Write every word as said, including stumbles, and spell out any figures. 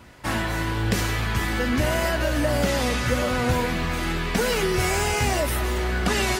They never let go. We live, we